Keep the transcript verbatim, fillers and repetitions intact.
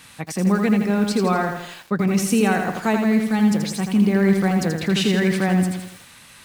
And we're going to go to our, we're going to see our, our primary friends, our secondary friends, our tertiary friends.